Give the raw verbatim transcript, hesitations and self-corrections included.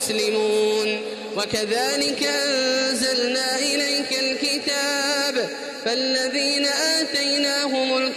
مسلمون وكذلك أنزلنا إليك الكتاب فالذين آتيناهم